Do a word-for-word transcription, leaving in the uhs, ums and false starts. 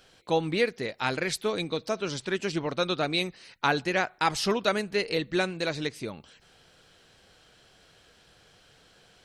convierte al resto en contactos estrechos y por tanto también altera absolutamente el plan de la selección.